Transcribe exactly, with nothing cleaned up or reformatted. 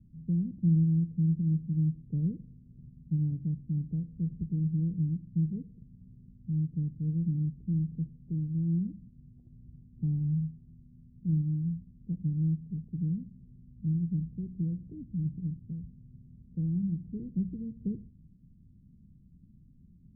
Then, and then I came to Michigan State, and I got my bachelor's degree here in English. I graduated in nineteen fifty-one, uh, and got my master's degree, and eventually a P H D from Michigan State. So I'm a true Michigan State